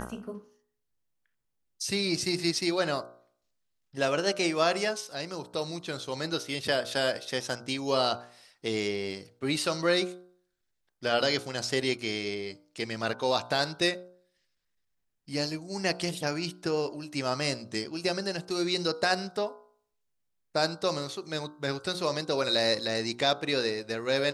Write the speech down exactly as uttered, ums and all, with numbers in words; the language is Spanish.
Fantástico. Sí, sí, sí, sí. Bueno, la verdad que hay varias. A mí me gustó mucho en su momento, si bien ya, ya, ya es antigua, eh, Prison Break. La verdad que fue una serie que, que me marcó bastante. Y alguna que haya visto últimamente. Últimamente no estuve viendo tanto, tanto. Me, me- me gustó en su momento, bueno, la, de la de DiCaprio de, de Revenant.